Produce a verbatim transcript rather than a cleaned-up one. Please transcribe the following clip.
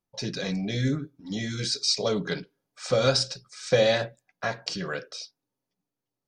adopted a new news slogan: First, Fair, Accurate.